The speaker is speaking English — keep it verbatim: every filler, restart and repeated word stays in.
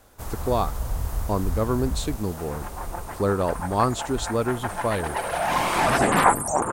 The clock on the government signal board flared out monstrous letters of fire.